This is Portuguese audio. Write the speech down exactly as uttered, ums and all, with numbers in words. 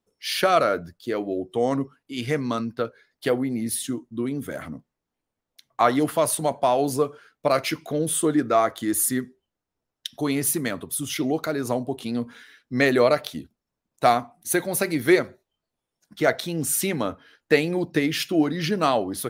Sharad, que é o outono, e Hemanta, que é o início do inverno. Aí eu faço uma pausa para te consolidar aqui esse conhecimento. Eu preciso te localizar um pouquinho melhor aqui, tá? Você consegue ver que aqui em cima tem o texto original. Isso